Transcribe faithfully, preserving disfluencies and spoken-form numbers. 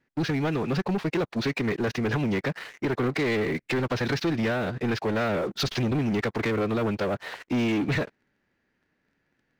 puse mi mano, no sé cómo fue que la puse, que me lastimé la muñeca, y recuerdo que, que me la pasé el resto del día en la escuela sosteniendo mi muñeca porque de verdad no la aguantaba. Y